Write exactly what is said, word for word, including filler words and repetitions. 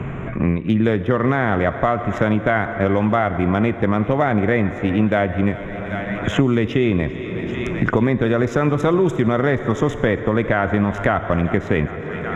Il giornale, appalti sanità Lombardi, Manette Mantovani, Renzi, indagine sulle cene. Il commento di Alessandro Sallusti, un arresto sospetto, le case non scappano. In che senso?